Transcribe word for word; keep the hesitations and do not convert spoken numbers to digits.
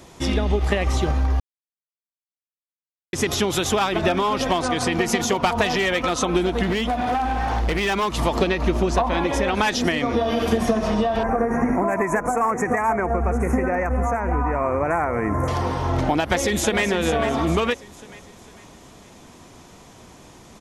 Dans votre réaction. Déception ce soir, évidemment. Je pense que c'est une déception partagée avec l'ensemble de notre public. Évidemment qu'il faut reconnaître que Fos a fait un excellent match, mais on a des absents, et cetera. Mais on ne peut pas se cacher derrière tout ça. Je veux dire, euh, voilà. Oui. On a passé une semaine, euh, une mauvaise.